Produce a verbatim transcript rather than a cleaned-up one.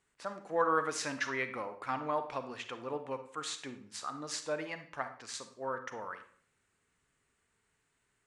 Some quarter of a century ago, Conwell published a little book for students on the study and practice of oratory.